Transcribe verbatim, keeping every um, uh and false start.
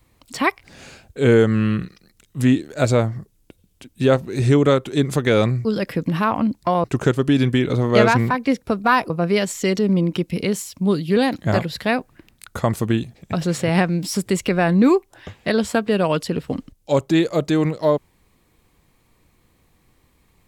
Tak. Øhm, vi, altså, jeg hævder ind fra gaden. Ud af København. Og du kørte forbi din bil, og så var jeg var sådan... faktisk på vej og var ved at sætte min G P S mod Jylland, ja. Da du skrev. Kom forbi. Og så sagde han, så det skal være nu, ellers så bliver det over telefon. Og det, og det er jo... Og